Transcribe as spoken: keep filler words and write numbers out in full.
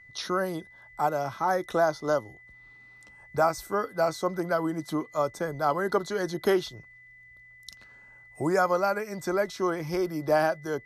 trained at a high class level. That's for, that's something that we need to attend. Now, when it comes to education, we have a lot of intellectuals in Haiti that have the